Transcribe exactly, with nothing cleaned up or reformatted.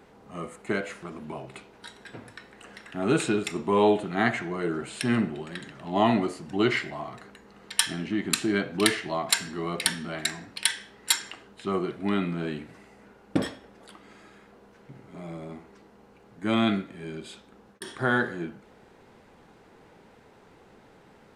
of catch for the bolt. Now this is the bolt and actuator assembly along with the blish lock. And as you can see, that blish lock can go up and down so that when the uh, gun is prepared,